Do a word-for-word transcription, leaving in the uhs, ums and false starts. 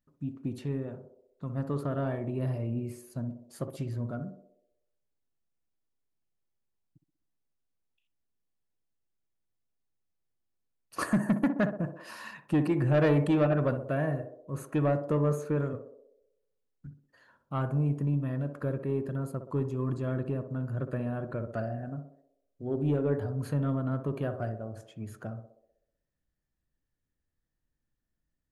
पीठ पीछे तुम्हें तो सारा आइडिया है ही सन- सब चीज़ों का ना। क्योंकि घर एक ही बार बनता है, उसके बाद तो बस फिर आदमी इतनी मेहनत करके इतना सब कुछ जोड़ जाड़ के अपना घर तैयार करता है है ना। वो भी अगर ढंग से ना बना तो क्या फायदा उस चीज़ का।